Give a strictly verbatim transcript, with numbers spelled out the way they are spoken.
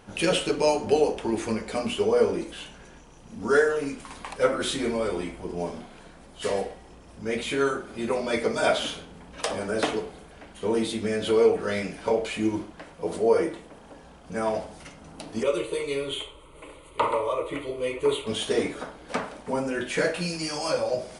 just about bulletproof when it comes to oil leaks. Rarely ever see an oil leak with one. So make sure you don't make a mess. And that's what the Lazy Man's oil drain helps you avoid. Now, the other thing is, and a lot of people make this mistake, when they're checking the oil,